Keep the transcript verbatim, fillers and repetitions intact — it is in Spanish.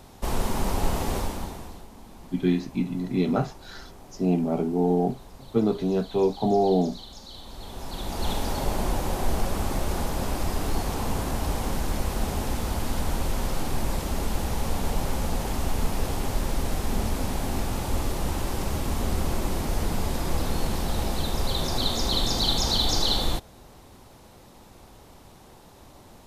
y, y, y demás. Sin embargo, pues no tenía todo como...